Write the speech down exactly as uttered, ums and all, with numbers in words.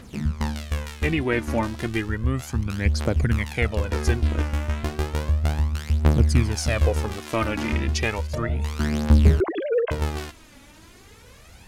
Any waveform can be removed from the mix by putting a cable in its input. Let's use a sample from the Phono Gene in channel three.